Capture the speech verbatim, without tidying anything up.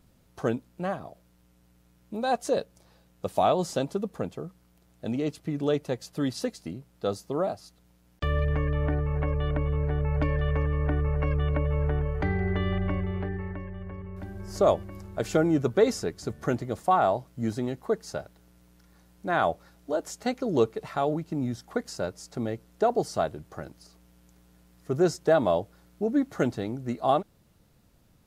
print now. And that's it. The file is sent to the printer, and the H P LaTeX three sixty does the rest. So, I've shown you the basics of printing a file using a QuickSet. Now, let's take a look at how we can use QuickSets to make double-sided prints. For this demo, we'll be printing the on